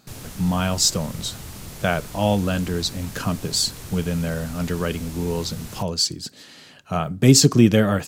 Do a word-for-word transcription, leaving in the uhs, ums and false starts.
milestones that all lenders encompass within their underwriting rules and policies. Uh, basically, there are